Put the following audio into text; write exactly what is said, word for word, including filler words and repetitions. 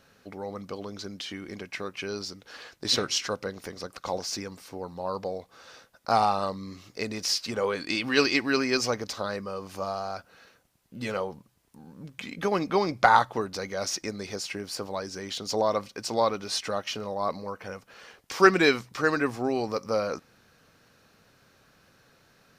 old Roman buildings into into churches, and they start stripping things like the Colosseum for marble. Um, and it's, you know, it, it really it really is like a time of, uh, you know, going going backwards, I guess, in the history of civilization. It's a lot of it's a lot of destruction and a lot more kind of primitive primitive rule that the